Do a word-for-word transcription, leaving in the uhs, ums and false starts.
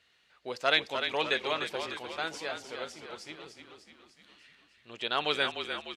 o estar en control de todas nuestras circunstancias, pero es imposible. Nos llenamos de